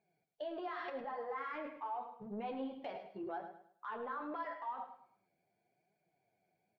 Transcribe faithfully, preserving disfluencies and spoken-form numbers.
India is a land of many festivals. A number of